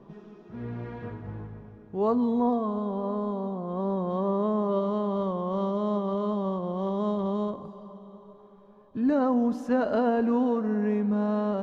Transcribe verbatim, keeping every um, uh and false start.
والله لو سألوا الرمال